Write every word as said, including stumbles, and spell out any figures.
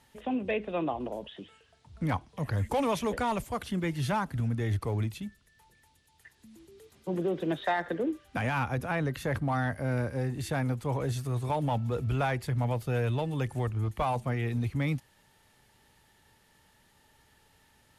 Ik vond het beter dan de andere optie. Ja, oké. Okay. Kon u als lokale fractie een beetje zaken doen met deze coalitie? Hoe bedoelt u met zaken doen? Nou ja, uiteindelijk zeg maar, uh, zijn er toch, is het er allemaal be- beleid zeg maar, wat uh, landelijk wordt bepaald, waar je in de gemeente